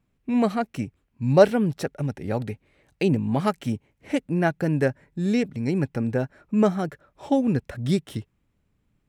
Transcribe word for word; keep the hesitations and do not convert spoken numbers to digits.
ꯃꯍꯥꯛꯀꯤ ꯃꯔꯝꯆꯠ ꯑꯃꯠꯇ ꯌꯥꯎꯗꯦ꯫ ꯑꯩꯅ ꯃꯍꯥꯛꯀꯤ ꯍꯦꯛ ꯅꯥꯀꯟꯗ ꯂꯦꯞꯂꯤꯉꯩ ꯃꯇꯝꯗ ꯃꯍꯥꯛ ꯍꯧꯅ ꯊꯒꯦꯛꯈꯤ꯫